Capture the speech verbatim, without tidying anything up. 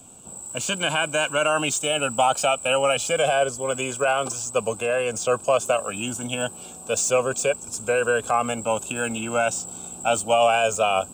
I shouldn't have had that Red Army Standard box out there. What I should have had is one of these rounds. This is the Bulgarian surplus that we're using here, the silver tip. It's very, very common both here in the U S as well as uh,